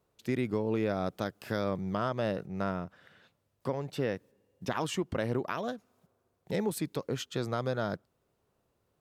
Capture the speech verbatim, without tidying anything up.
štyri góly a tak máme na konte ďalšiu prehru, ale nemusí to ešte znamenať